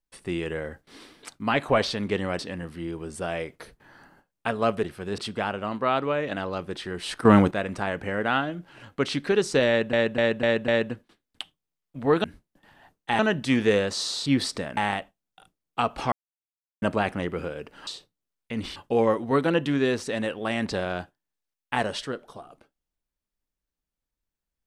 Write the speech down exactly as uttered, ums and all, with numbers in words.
theater. My question getting ready to interview was like, I love that for this you got it on Broadway, and I love that you're screwing with that entire paradigm. But you could have said, Dad, Dad, Dad, Dad, we're gonna, gonna do this Houston at a park in a black neighborhood, in, or we're gonna do this in Atlanta at a strip club.